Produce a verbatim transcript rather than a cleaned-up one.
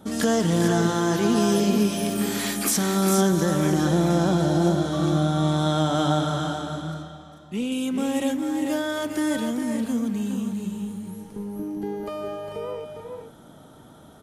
करणारी चांदणा प्रेम रंगात रंगुनी